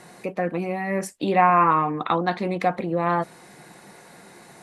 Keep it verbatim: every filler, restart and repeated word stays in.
que tal vez ir a a una clínica privada.